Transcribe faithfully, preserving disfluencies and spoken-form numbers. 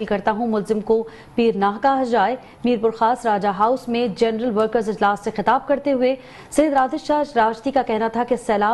करता हूँ मुल्जिम को पीरनाह कहा जाए। मीरपुर खास राजा हाउस में जनरल वर्कर्स इजलास से खिताब करते हुए सैयद राशिद शाह राजदी का कहना था कि सैलाब